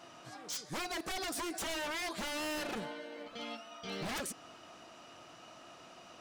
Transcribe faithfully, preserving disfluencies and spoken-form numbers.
¿Dónde están los hinchas de Boca?